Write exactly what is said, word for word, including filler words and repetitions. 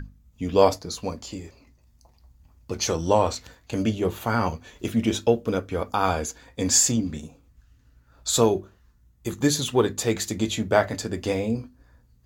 you lost this one kid. But your loss can be your found if you just open up your eyes and see me. So if this is what it takes to get you back into the game,